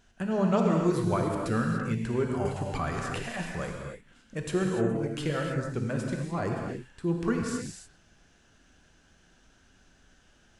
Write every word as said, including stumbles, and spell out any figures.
I know another whose wife turned into an ultra-pious Catholic and turned over the care of his domestic life to a priest.